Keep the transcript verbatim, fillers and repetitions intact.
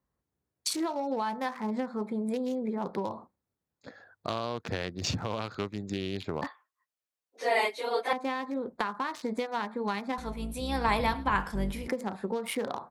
其实我玩的还是和平精英比较多。OK， 你喜欢玩和平精英是吧？对，就大家就打发时间嘛，就玩一下和平精英，来两把可能就一个小时过去了。